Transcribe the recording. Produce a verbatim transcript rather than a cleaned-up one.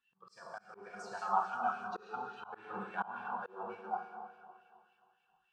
Persiapkan pernikahan secara matang dan menjelang hari pernikahan sampai wanita.